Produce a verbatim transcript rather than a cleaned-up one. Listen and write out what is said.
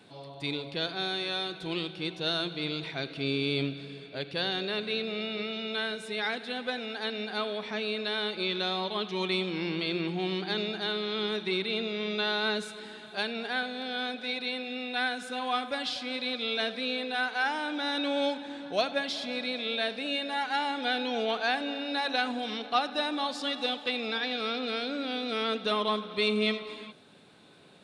تلك آيات الكتاب الحكيم أكان للناس عجبا أن أوحينا إلى رجل منهم أن أنذر الناس أن أنذر الناس وبشر الذين آمنوا وبشر الذين آمنوا أن لهم قدم صدق عند ربهم